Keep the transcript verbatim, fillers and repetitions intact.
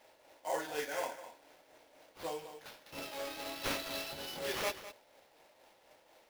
already laid down. So